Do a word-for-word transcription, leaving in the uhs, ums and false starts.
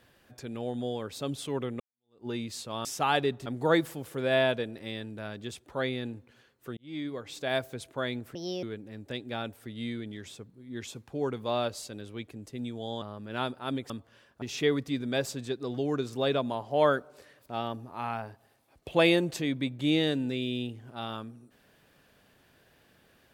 to normal or some sort of normal at least. So I'm excited. I'm grateful for that and, and uh, just praying for you. Our staff is praying for you and, and thank God for you and your your support of us and as we continue on. Um, and I'm, I'm excited to share with you the message that the Lord has laid on my heart. Um, I plan to begin the... Um,